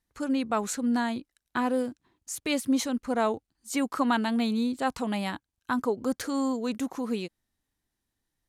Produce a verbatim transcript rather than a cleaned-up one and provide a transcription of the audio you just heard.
फोरनि बाउसोमनाय आरो स्पेस मिशनफोराव जिउ खोमानांनायनि जाथावनाया आंखौ गोथौवै दुखु होयो।